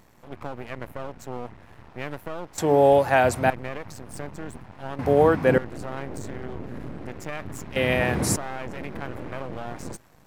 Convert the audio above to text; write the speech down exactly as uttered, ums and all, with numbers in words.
what we call the M F L tool. The M F L tool has magnetics and sensors on board that are designed to detect and size any kind of metal loss